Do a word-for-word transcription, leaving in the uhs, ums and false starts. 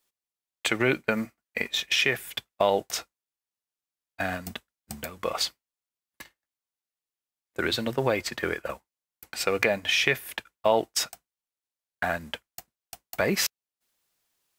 To route them, it's Shift, Alt, and no bus. There is another way to do it though. So again, Shift, Alt, and base.